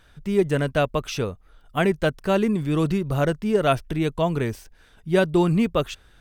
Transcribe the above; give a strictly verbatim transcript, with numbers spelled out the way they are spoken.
भारतीय जनता पक्ष आणि तत्कालीन विरोधी भारतीय राष्ट्रीय काँग्रेस या दोन्ही पक्ष